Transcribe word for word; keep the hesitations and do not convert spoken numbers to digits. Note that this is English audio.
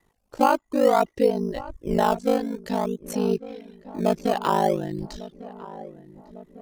Clark grew up in Navan County, Mercer Island.